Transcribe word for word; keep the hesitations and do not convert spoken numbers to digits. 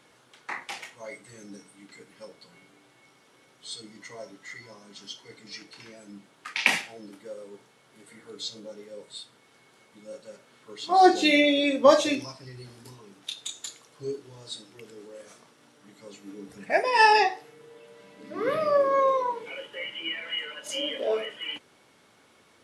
right then that you couldn't help them. So you try to triage as quick as you can on the go. If you heard somebody else, you let that person Mochi, Mochi. Locking it in your mind. Who it was and where they were at, because we were going to come on.